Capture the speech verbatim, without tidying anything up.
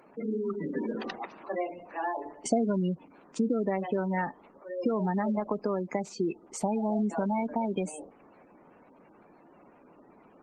最後に、児童代表が今日学んだことを生かし、幸いに備えたいです。